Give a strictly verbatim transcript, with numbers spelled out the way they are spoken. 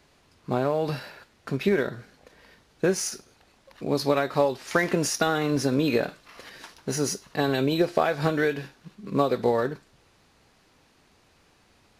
my old computer. This was what I called Frankenstein's Amiga. This is an Amiga five hundred motherboard.